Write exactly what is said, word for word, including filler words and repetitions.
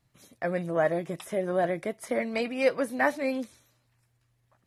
And when the letter gets here, the letter gets here, and maybe it was nothing.